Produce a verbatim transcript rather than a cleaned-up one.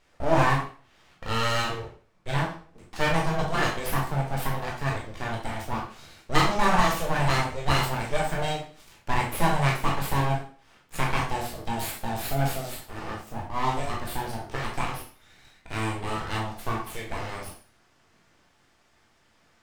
Or, um, you know, comment on the blog. Do stuff twenty-four seven dot com. You can comment there as well. Let me know what else you, want to, you guys want to hear from me. But until the next episode, check out those, those, those sources uh, for all the episodes of the podcast. And uh, I will talk to you guys